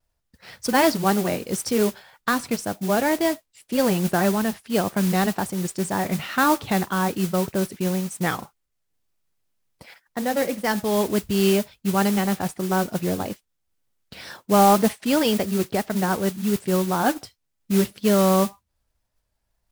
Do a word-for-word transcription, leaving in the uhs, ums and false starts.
So that is one way, is to ask yourself, what are the feelings that I want to feel from manifesting this desire, and how can I evoke those feelings now? Another example would be you want to manifest the love of your life. Well, the feeling that you would get from that would, you would feel loved, you would feel